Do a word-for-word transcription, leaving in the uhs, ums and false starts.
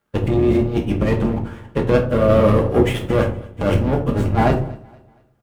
переведены, и поэтому это э, общество должно знать